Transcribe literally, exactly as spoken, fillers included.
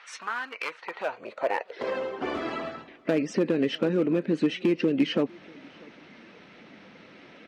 ریسمان افتتاح می کند. رئیس دانشگاه علوم پزشکی جندی شاپ